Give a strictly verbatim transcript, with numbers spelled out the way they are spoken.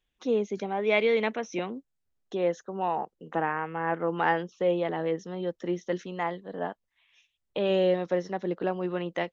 que se llama Diario de una Pasión, que es como drama, romance y a la vez medio triste el final, ¿verdad? Eh, me parece una película muy bonita